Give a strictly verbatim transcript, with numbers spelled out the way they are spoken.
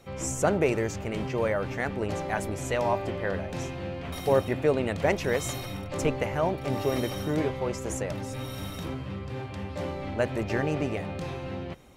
Sunbathers can enjoy our trampolines as we sail off to paradise. Or if you're feeling adventurous, take the helm and join the crew to hoist the sails. Let the journey begin.